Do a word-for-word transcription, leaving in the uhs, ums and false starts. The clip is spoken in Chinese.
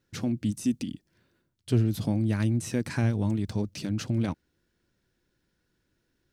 充鼻基底，就是从牙龈切开往里头填充两